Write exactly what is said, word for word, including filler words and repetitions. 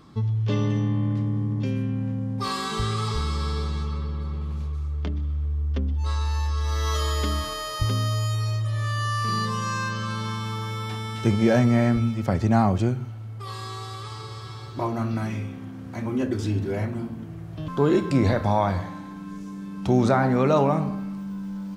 Tình nghĩa anh em thì phải thế nào chứ? Bao năm nay anh có nhận được gì từ em đâu. Tôi ích kỷ hẹp hòi, thù dai nhớ lâu lắm.